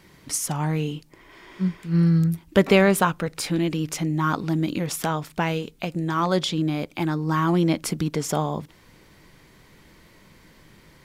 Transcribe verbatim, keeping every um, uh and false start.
sorry. Mm-hmm. But there is opportunity to not limit yourself by acknowledging it and allowing it to be dissolved.